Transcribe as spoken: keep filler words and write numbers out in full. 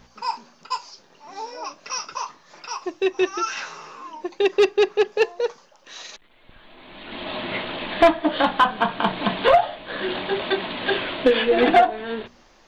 Ha ha ha ha ha!